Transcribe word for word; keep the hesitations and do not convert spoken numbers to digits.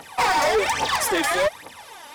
Stay fit.